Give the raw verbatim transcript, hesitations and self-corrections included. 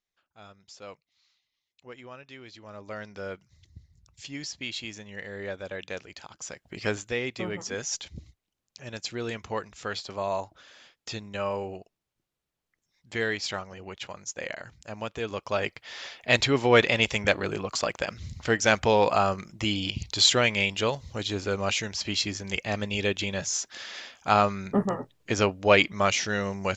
Um, so what you want to do is you want to learn the few species in your area that are deadly toxic because they do Mm-hmm. exist. And it's really important, first of all, to know very strongly which ones they are and what they look like, and to avoid anything that really looks like them. For example, um, the destroying angel, which is a mushroom species in the Amanita genus, um, Mm-hmm. is a white mushroom with